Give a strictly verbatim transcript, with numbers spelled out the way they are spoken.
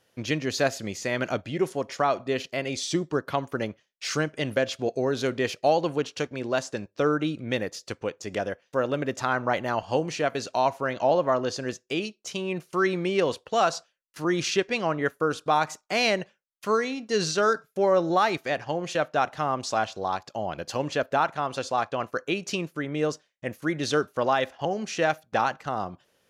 ginger sesame salmon, a beautiful trout dish, and a super comforting shrimp and vegetable orzo dish, all of which took me less than thirty minutes to put together. For a limited time right now, Home Chef is offering all of our listeners eighteen free meals, plus free shipping on your first box and free dessert for life at homechef.com slash locked on. That's homechef.com slash locked on for eighteen free meals and free dessert for life. homechef dot com